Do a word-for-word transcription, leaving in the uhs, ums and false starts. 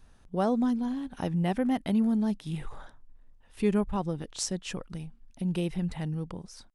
"Well, my lad, I've never met anyone like you," Fyodor Pavlovitch said shortly, and gave him ten rubles.